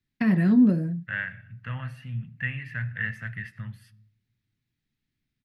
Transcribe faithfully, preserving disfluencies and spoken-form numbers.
Caramba! É, então, assim, tem essa, essa questão